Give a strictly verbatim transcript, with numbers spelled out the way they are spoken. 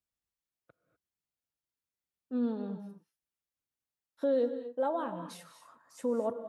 อืมคือระหว่างชูชูรส